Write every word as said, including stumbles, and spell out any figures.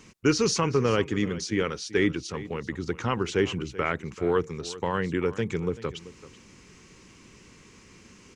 This is something that I could even see on a stage at some point, because the conversation just back and forth and the sparring, dude, I think can lift up